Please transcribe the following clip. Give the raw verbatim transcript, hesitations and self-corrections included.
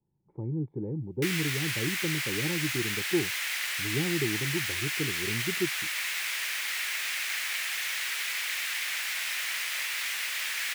ஃபைனல்ஸ்ல முதல் முறையா டைவ் பண்ண தயாராகிட்டு இருந்தப்போ மியாவோட உடம்பு பயத்துல உறைஞ்சு போச்சு.